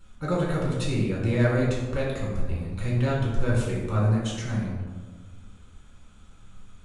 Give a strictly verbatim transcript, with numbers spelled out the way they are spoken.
I got a cup of tea at the Aerated Bread Company and came down to Purfleet by the next train.